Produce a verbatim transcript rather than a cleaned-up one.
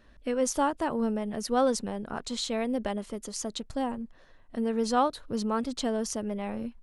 It was thought that women as well as men ought to share in the benefits of such a plan, and the result was Monticello Seminary.